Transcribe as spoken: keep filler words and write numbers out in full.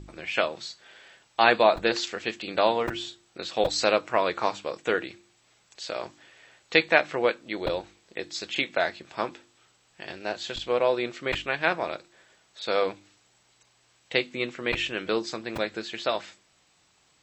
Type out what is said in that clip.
on their shelves. I bought this for fifteen dollars. This whole setup probably cost about thirty dollars. So, take that for what you will. It's a cheap vacuum pump, and that's just about all the information I have on it. So, take the information and build something like this yourself.